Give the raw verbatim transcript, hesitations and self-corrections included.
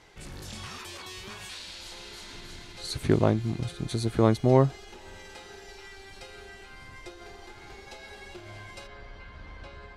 Just a few lines, just a few lines more.